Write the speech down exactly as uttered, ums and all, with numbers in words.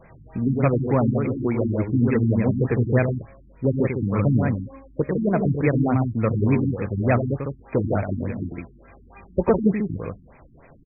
Dígame cuándo le voy a decir mi amor potencial, ya que es un año, se pueden apreciar más los límites del diablo que el para el mundo. Pocos discípulos